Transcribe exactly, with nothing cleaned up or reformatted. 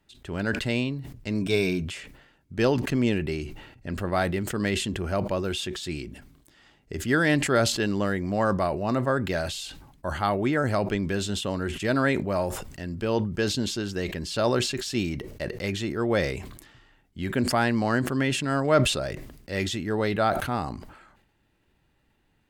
to entertain, engage, build community, and provide information to help others succeed. If you're interested in learning more about one of our guests or how we are helping business owners generate wealth and build businesses they can sell or succeed at Exit Your Way, you can find more information on our website, exit your way dot com.